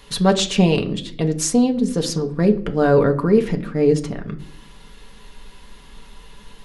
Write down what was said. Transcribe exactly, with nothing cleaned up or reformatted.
was much changed, and it seemed as if some great blow or grief had crazed him.